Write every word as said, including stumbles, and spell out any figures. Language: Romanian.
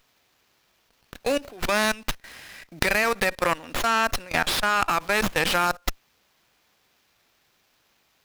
Un cuvânt greu de pronunțat, nu-i așa? Aveți deja